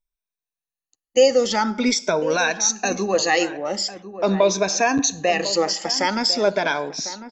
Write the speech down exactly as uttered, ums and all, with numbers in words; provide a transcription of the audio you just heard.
Té dos amplis teulats a dues aigües amb els vessants vers les façanes laterals.